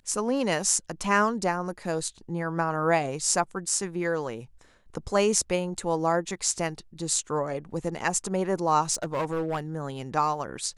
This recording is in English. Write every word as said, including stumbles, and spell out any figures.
Salinas, a town down the coast near Monterey, suffered severely, the place being to a large extent destroyed, with an estimated loss of over one million dollars.